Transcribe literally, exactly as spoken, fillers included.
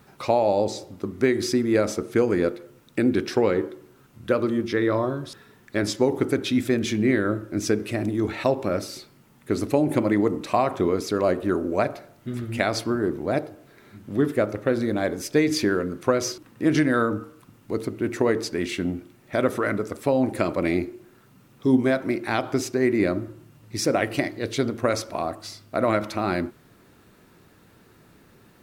calls the big C B S affiliate in Detroit, W J R, and spoke with the chief engineer and said, can you help us? Because the phone company wouldn't talk to us. They're like, you're what? Mm-hmm. Casper, what? We've got the President of the United States here, and the press engineer with the Detroit station had a friend at the phone company who met me at the stadium. He said, I can't get you in the press box. I don't have time.